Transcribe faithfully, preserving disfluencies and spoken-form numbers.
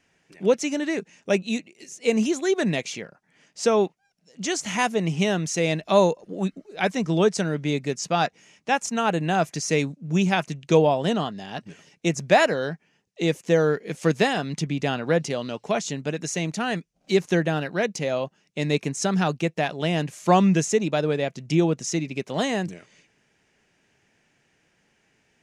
No. What's he going to do? Like you, and he's leaving next year. So just having him saying, oh, we, I think Lloyd Center would be a good spot, that's not enough to say we have to go all in on that. No. It's better if they're if for them to be down at Redtail, no question. But at the same time, if they're down at Redtail and they can somehow get that land from the city, by the way, they have to deal with the city to get the land. Yeah.